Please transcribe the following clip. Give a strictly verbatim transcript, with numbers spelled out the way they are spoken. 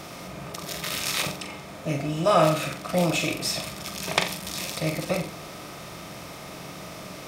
They love cream cheese. Take a big